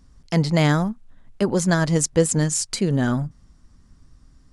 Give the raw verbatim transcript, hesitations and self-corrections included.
And now it was not his business to know.